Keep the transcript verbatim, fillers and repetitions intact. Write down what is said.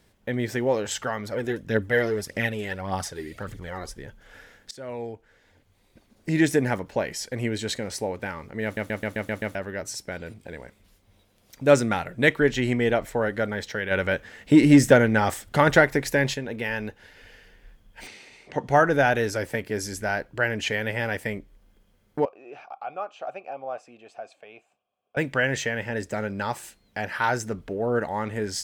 I mean, you say, well, there's scrums. I mean, there there barely was any animosity, to be perfectly honest with you. So he just didn't have a place, and he was just going to slow it down. I mean, if, if, if, if, if, if ever got suspended. Anyway, doesn't matter. Nick Ritchie, he made up for it, got a nice trade out of it. He He's done enough. Contract extension, again, p- part of that is, I think, is, is that Brendan Shanahan, I think, well, I'm not sure. I think M L S E just has faith. I think Brandon Shanahan has done enough and has the board on his